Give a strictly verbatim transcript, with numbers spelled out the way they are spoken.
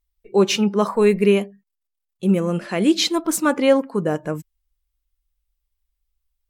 очень плохой игре и меланхолично посмотрел куда-то в